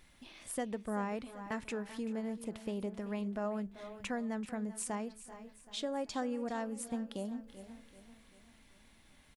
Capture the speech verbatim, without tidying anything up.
said the bride, after a few minutes had faded the rainbow and turned them from its sight. "Shall I tell you what I was thinking?"